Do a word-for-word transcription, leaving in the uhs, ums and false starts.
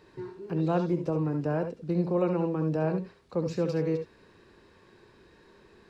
En l'àmbit del mandat, vinculen el mandant com si els hagués